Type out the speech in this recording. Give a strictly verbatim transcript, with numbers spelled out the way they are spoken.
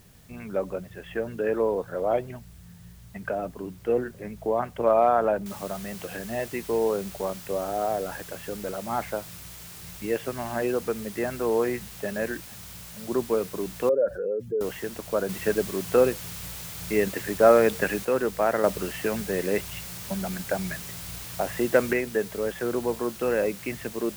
la organización de los rebaños en cada productor en cuanto al mejoramiento genético, en cuanto a la gestación de la masa, y eso nos ha ido permitiendo hoy tener un grupo de productores, alrededor de doscientos cuarenta y siete productores identificados en el territorio para la producción de leche fundamentalmente. Así también dentro de ese grupo de productores hay quince productores